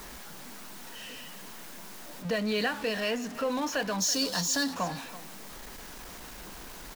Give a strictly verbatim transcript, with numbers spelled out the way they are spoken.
Daniela Pérez commence à danser à cinq ans.